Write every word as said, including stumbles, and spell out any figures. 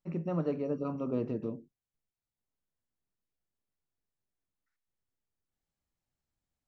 कितने मजा किया था जब हम लोग गए थे तो।